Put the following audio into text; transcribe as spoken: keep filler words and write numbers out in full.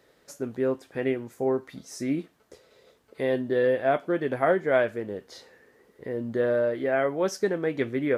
the built Pentium four P C, and uh, upgraded hard drive in it. And uh, yeah, I was gonna make a video